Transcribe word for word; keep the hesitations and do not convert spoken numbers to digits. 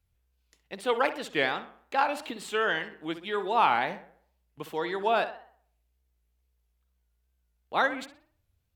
And so write this down. God is concerned with your why before your what. Why are you